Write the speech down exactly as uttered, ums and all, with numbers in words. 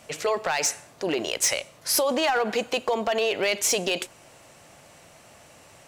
Floor price তুলে নিয়েছে। Saudi আরব ভিত্তিক কোম্পানি রেড সি গেট